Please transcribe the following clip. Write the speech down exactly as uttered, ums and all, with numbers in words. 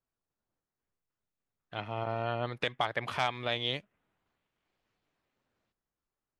อ่ามันเต็มปากเต็มคำอะไรอย่างงี้